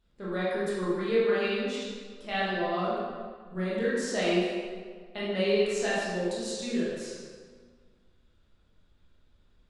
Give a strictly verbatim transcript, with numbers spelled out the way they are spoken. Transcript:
The records were rearranged, cataloged, rendered safe, and made accessible to students.